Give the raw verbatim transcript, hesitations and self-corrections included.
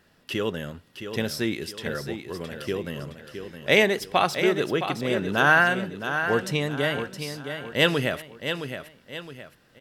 Kill them. Kill Tennessee them. is kill terrible. Tennessee We're going to kill them. kill them. And it's possible that we could win nine or ten games. And we have. And we have. And we have.